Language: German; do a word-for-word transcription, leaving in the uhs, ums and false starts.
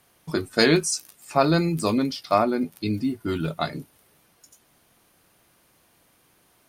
Auch im Fels fallen Sonnenstrahlen in die Höhle ein.